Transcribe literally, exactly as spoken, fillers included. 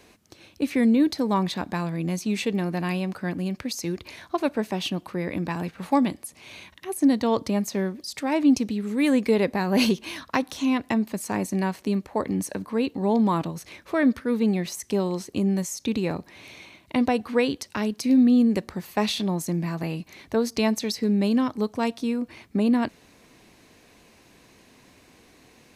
If you're new to Longshot Ballerinas, you should know that I am currently in pursuit of a professional career in ballet performance. As an adult dancer striving to be really good at ballet, I can't emphasize enough the importance of great role models for improving your skills in the studio. And by great, I do mean the professionals in ballet, those dancers who may not look like you, may not